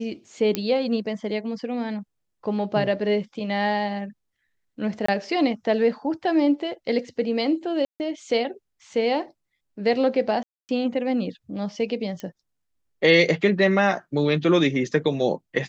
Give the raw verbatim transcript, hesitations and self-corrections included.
sería y ni pensaría como ser humano, como Mm. para predestinar nuestras acciones. Tal vez justamente el experimento de ese ser sea ver lo que pasa sin intervenir. No sé qué piensas. Eh, es que el tema, muy bien tú lo dijiste, como es